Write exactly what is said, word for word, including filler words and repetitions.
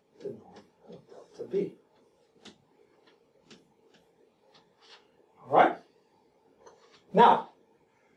the norm of delta B. All right? Now,